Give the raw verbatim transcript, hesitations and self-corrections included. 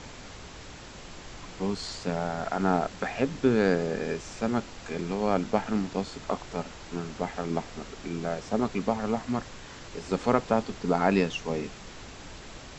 بُص، آه، أنا باحب السمك اللي هو البحر المتوسط أكتر من البحر الأحمر، ال سمك البحر الأحمر الزفارة بتاعته بتبقى عالية شوية.